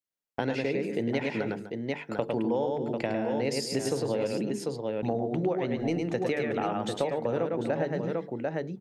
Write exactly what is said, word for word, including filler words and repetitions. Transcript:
انا شايف ان احنا ان احنا كطلاب وكناس لسه صغيرين لسه صغيرين موضوع ان انت تعمل على مستوى القاهره كلها دي كلها دي